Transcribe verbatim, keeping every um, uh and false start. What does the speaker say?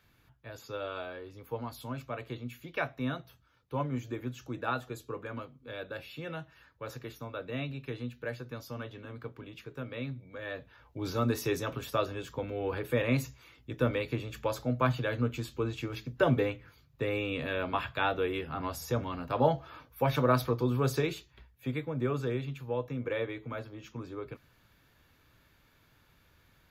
essas informações para que a gente fique atento, tome os devidos cuidados com esse problema é, da China, com essa questão da dengue, que a gente preste atenção na dinâmica política também, é, usando esse exemplo dos Estados Unidos como referência, e também que a gente possa compartilhar as notícias positivas que também têm é, marcado aí a nossa semana, tá bom? Forte abraço para todos vocês, fiquem com Deus aí, a gente volta em breve aí com mais um vídeo exclusivo aqui.